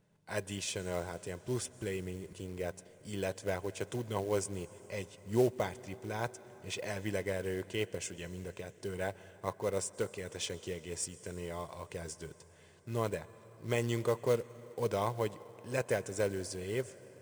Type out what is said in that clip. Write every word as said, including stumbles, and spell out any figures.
additional, hát ilyen plusz playmakinget, illetve hogyha tudna hozni egy jó pár triplát, és elvileg erre ő képes ugye mind a kettőre, akkor az tökéletesen kiegészíteni a, a kezdőt. Na de, menjünk akkor oda, hogy letelt az előző év,